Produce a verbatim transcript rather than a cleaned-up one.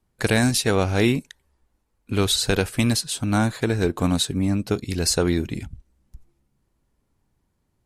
Creencia Bahá'í: los serafines son ángeles del conocimiento y la sabiduría.